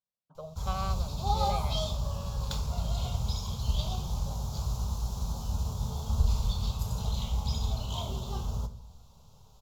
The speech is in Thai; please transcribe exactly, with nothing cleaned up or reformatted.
ตรงข้ามอ่ะมันชื่ออะไรนะ